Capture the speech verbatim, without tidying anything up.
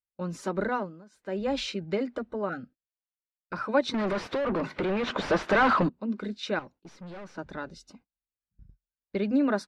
Он собрал настоящий дельтаплан. Охваченный восторгом вперемешку со страхом, он кричал и смеялся от радости. Перед ним раскрылся